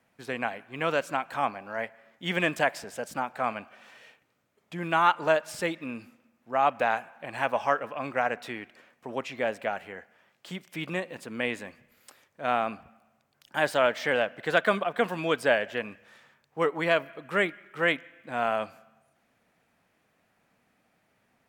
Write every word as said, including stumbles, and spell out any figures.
Tuesday night. You know that's not common, right? Even in Texas, that's not common. Do not let Satan rob that and have a heart of ungratitude for what you guys got here. Keep feeding it. It's amazing. Um, I just thought I'd share that because I come I come from Woods Edge, and we're, we have a great, great uh,